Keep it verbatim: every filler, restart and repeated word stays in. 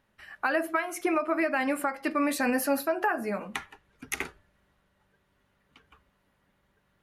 Ale w pańskim opowiadaniu fakty pomieszane są z fantazją.